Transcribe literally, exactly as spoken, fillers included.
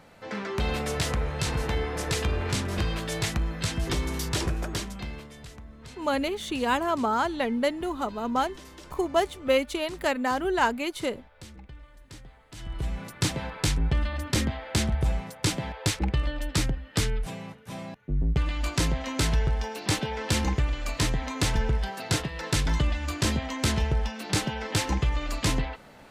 મને શિયાળામાં લંડનનું હવામાન ખૂબ જ બેચેન કરનારું લાગે છે.